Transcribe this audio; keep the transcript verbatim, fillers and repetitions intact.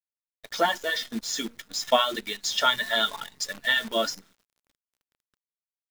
A class action suit was filed against China Airlines and Airbus